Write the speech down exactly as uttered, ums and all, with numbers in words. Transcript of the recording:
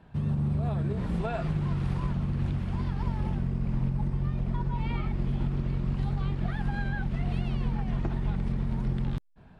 Oh, neat flip.